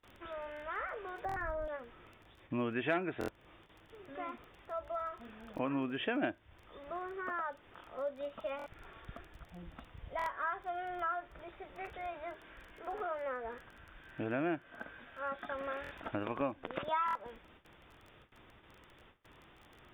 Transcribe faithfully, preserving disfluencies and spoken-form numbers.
Nurdişe hangisi? Baba. O Nurdişe mi? Bu ha, Nurdişe. La Asım'ın Nurdişe de söyleyeceğim bu konuda. Öyle mi? Asım'ın. Hadi bakalım. Yarın.